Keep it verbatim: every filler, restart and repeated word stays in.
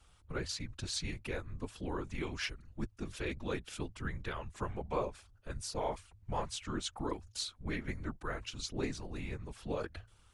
but I seemed to see again the floor of the ocean, with the vague light filtering down from above, and soft, monstrous growths waving their branches lazily in the flood.